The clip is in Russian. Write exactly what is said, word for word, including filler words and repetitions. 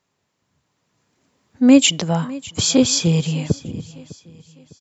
меч два все серии